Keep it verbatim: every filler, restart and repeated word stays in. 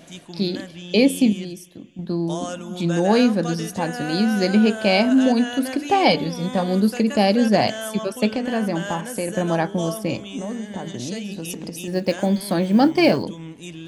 que esse visto do, de noiva dos Estados Unidos, ele requer muitos critérios. Então, um dos critérios é, se você quer trazer um parceiro para morar com você nos Estados Unidos, você precisa ter condições de mantê-lo.